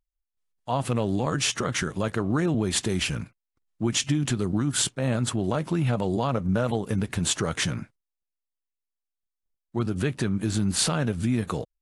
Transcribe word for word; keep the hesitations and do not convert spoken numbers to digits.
Often a large structure like a railway station, which due to the roof spans will likely have a lot of metal in the construction. Where the victim is inside a vehicle,